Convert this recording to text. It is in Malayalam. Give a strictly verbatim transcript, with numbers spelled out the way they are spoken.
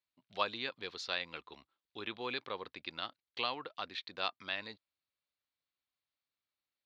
വലിയ വ്യവസായങ്ങൾക്കും ഒരുപോലെ പ്രവർത്തിക്കുന്ന ക്ലൗഡ് അധിഷ്ഠിത മാനേജ്